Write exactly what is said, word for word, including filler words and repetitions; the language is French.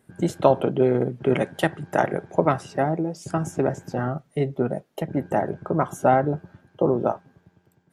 Distante de de la capitale provinciale, Saint-Sébastien, et de la capitale comarcale, Tolosa.